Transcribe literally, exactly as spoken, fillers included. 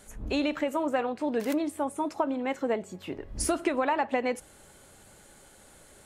et il est présent aux alentours de deux mille cinq cents à trois mille mètres d'altitude. Sauf que voilà, la planète